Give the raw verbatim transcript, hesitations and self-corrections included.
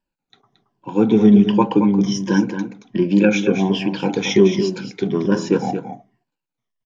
Redevenus trois communes distinctes, les villages seront ensuite rattachés au district de Vacéran.